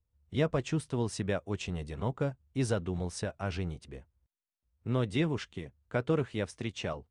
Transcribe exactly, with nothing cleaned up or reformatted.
Я почувствовал себя очень одиноко и задумался о женитьбе. Но девушки, которых я встречал,